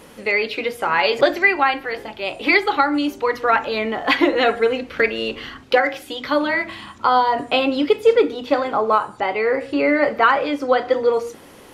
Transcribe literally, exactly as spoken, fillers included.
very true to size. Let's rewind for a second. Here's the Harmony sports bra in a really pretty dark sea color, um, and you can see the detailing a lot better here. That is what the little